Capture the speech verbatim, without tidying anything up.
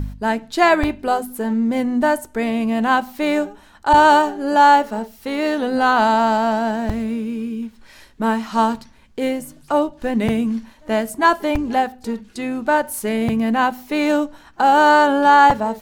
like cherry blossom in the spring, and I feel alive, I feel alive. My heart is opening, there's nothing left to do but sing, and I feel alive, I